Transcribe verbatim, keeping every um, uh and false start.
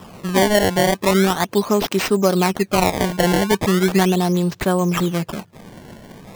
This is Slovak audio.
V vé vé bé pre mňa Apuchovský súbor Makita es bé najväčším vyznamenaním v celom živote.